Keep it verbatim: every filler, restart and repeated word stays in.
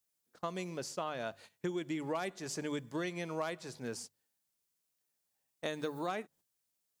coming Messiah who would be righteous and who would bring in righteousness. And the right